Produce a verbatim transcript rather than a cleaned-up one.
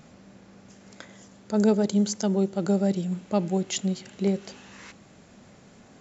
поговорим с тобой поговорим побочный лет